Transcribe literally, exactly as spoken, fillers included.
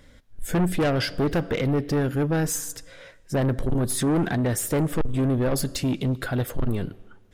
Fünf Jahre später beendete Rivest seine Promotion an der Stanford University in Kalifornien.